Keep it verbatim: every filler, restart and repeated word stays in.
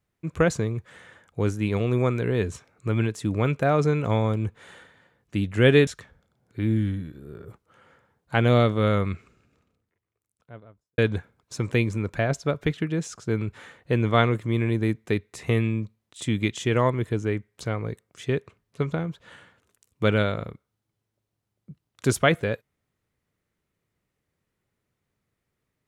pressing was the only one there is. Limited to one thousand on the dreaded. Ooh. I know I've um I've, I've said some things in the past about picture discs, and in the vinyl community they they tend to get shit on because they sound like shit sometimes. But uh despite that,